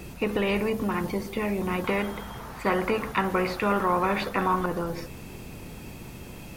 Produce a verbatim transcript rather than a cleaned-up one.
He played with Manchester United, Celtic and Bristol Rovers among others.